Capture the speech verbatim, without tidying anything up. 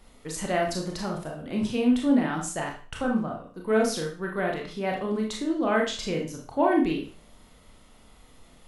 had answered the telephone and came to announce that Twemlow, the grocer, regretted he had only two large tins of corned beef.